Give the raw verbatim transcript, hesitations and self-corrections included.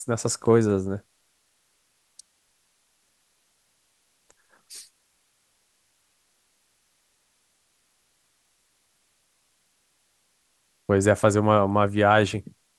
nessas coisas, né? Pois é, fazer uma, uma viagem.